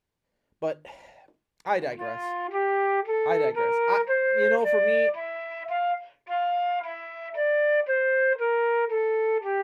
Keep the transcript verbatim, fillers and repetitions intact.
But I digress. I digress. I, you know, for me,